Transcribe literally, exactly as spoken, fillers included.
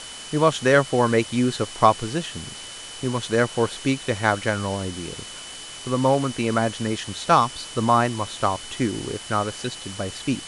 We must therefore make use of propositions. We must therefore speak to have general ideas. For the moment the imagination stops, the mind must stop too, if not assisted by speech.